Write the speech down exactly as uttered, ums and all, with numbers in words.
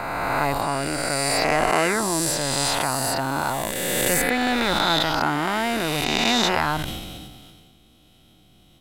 by calling to get all your home service jobs done. Just bring them your project online or with the Angie app.